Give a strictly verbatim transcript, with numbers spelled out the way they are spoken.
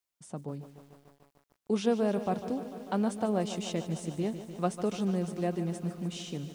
собой. Уже в аэропорту она стала ощущать на себе восторженные взгляды местных мужчин.